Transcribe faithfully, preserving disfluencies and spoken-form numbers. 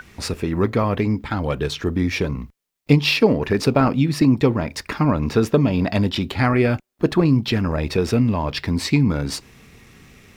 philosophy regarding power distribution. In short, it's about using direct current as the main energy carrier between generators and large consumers.